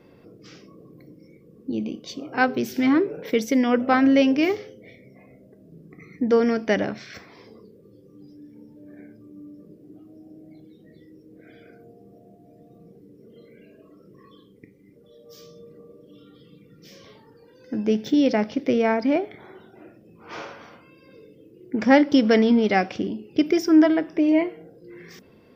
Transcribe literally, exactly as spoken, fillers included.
ये देखिए, अब इसमें हम फिर से नॉट बांध लेंगे दोनों तरफ। देखिए ये राखी तैयार है, घर की बनी हुई राखी कितनी सुंदर लगती है।